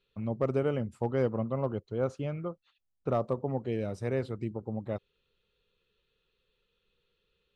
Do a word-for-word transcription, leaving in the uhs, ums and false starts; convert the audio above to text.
no perder el enfoque de pronto en lo que estoy haciendo, trato como que de hacer eso, tipo, como que